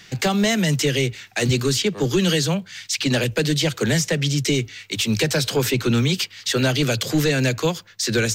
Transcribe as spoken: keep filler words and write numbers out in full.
quand même intérêt à négocier pour une raison, c'est qu'ils n'arrêtent pas de dire que l'instabilité est une catastrophe économique. Si on arrive à trouver un accord, c'est de la